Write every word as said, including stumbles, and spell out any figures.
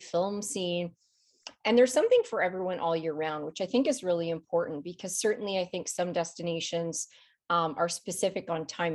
film scene. And there's something for everyone all year round, which I think is really important, because certainly I think some destinations um, are specific on time